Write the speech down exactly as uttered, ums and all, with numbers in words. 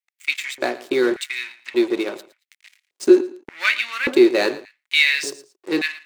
features back here to the new videos. So what you want to do then is, in